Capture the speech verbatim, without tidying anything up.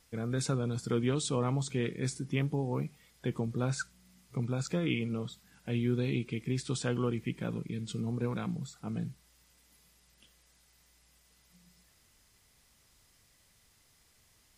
grandeza de nuestro Dios, oramos que este tiempo hoy te complazca, complazca y nos ayude y que Cristo sea glorificado. Y en su nombre oramos. Amén.